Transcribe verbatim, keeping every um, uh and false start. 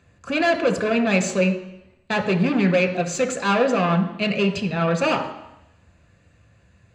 Cleanup was going nicely at the union rate of six hours on and eighteen hours off.